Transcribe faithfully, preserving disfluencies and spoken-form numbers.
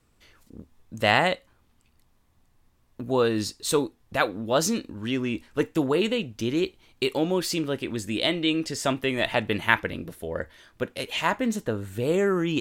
That was, so that wasn't really, like, the way they did it, it almost seemed like it was the ending to something that had been happening before, but it happens at the very